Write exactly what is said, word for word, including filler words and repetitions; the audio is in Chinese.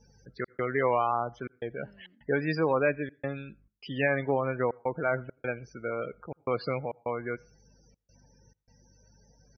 九九六啊之类的。嗯、尤其是我在这边体验过那种 work-life balance 的工作生活后，就